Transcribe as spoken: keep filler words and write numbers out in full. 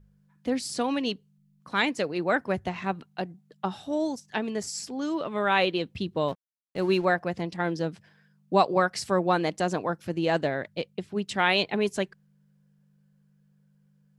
there's so many clients that we work with that have a, a whole, I mean, the slew of variety of people that we work with in terms of what works for one that doesn't work for the other. If we try it, I mean, it's like,